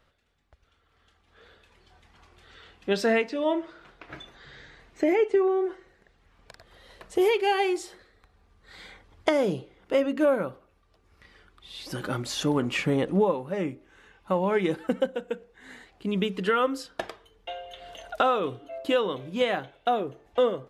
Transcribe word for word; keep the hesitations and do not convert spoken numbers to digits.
You wanna say hey to him? Say hey to him. Say hey guys. Hey, baby girl. She's like, I'm so entranced. Whoa, hey, how are you? Can you beat the drums? Oh, kill him. Yeah. Oh, uh.